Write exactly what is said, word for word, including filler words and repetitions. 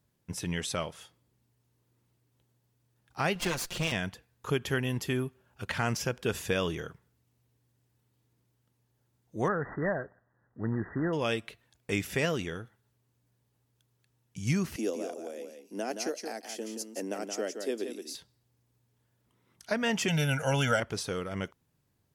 in yourself. I just can't could turn into a concept of failure. Worse yet, when you feel like a failure, you feel that way, not, not your, your actions, actions and not, and not your activities. activities. I mentioned in an earlier episode, I'm a